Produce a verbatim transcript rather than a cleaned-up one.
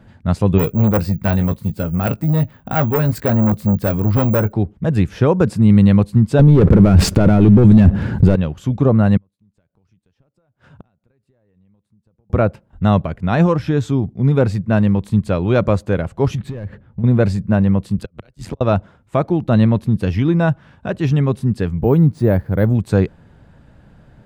Nasleduje univerzitná nemocnica v Martine a vojenská nemocnica v Ružomberku. Medzi všeobecnými nemocnicami je prvá Stará Ľubovňa, za ňou súkromná nemocnica Košice-Šaca a tretia je nemocnica Poprad. Naopak najhoršie sú univerzitná nemocnica Luja Pastéra v Košiciach, univerzitná nemocnica Bratislava, fakultná nemocnica Žilina a tiež nemocnice v Bojniciach, Revúcej